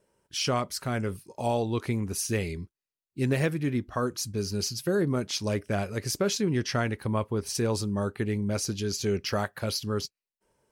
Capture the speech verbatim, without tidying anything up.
shops kind of all looking the same. In the heavy duty parts business, it's very much like that. Like, especially when you're trying to come up with sales and marketing messages to attract customers,